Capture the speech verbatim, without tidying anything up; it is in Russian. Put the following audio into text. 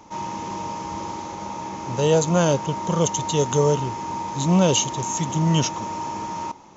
да я знаю тут просто тебе говорю знаешь эту фигнюшку